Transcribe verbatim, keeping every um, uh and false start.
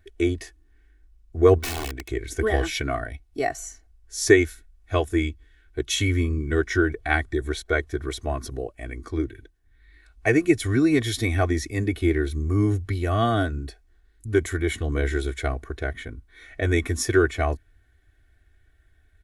Eight, well-being indicators. They're yeah. called Shinari. Yes. Safe, healthy, achieving, nurtured, active, respected, responsible, and included. I think it's really interesting how these indicators move beyond the traditional measures of child protection, and they consider a child